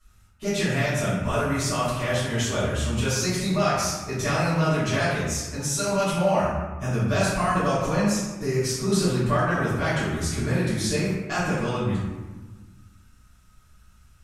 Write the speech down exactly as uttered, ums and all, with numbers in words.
Get your hands on buttery soft cashmere sweaters from just sixty bucks, Italian leather jackets, and so much more. And the best part about Quince, they exclusively partner with factories committed to safe, ethical, and